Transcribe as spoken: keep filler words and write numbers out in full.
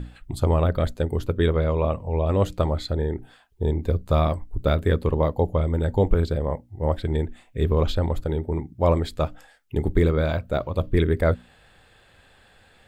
Mutta samaan aikaan sitten, kun sitä pilveä ollaan, ollaan nostamassa, niin, niin tota, kun tämä tietoturva koko ajan menee kompleksemmaksi, niin ei voi olla semmoista niin kuin valmista niin kuin pilveä, että ota pilvi käy.